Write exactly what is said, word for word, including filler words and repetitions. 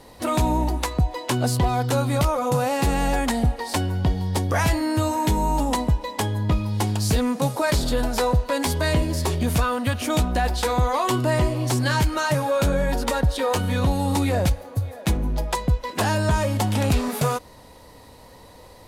Through a spark of your awareness, brand new. Simple questions, open space. You found your truth at your own pace. Not my words, but your view, yeah.